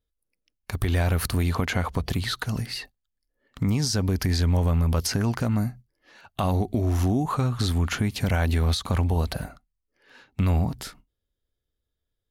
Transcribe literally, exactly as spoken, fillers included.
Капіляри в твоїх очах потріскались, ніс забитий зимовими бацилками, а у вухах звучить радіо скорбота. Ну от,